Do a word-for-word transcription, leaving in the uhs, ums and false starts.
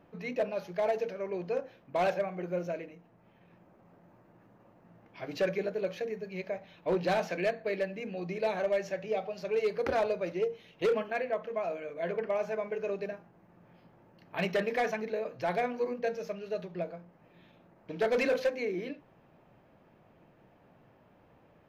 त्यांना स्वीकारायचं ठरवलं होतं, बाळासाहेब आंबेडकर झाले नाही. हा विचार केला तर लक्षात येतं की हे काय. अहो, ज्या सगळ्यात पहिल्यांदी मोदीला हरवायसाठी आपण सगळे एकत्र आलं पाहिजे हे म्हणणारे डॉक्टर ॲडव्होकेट बाळासाहेब आंबेडकर होते ना. आणि त्यांनी काय सांगितलं, जागांवरून त्यांचा समजुता तुटला का? तुमच्या कधी लक्षात येईल